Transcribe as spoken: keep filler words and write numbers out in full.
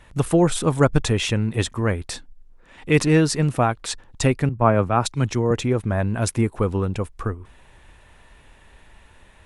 The force of repetition is great. It is, in fact, taken by a vast majority of men as the equivalent of proof.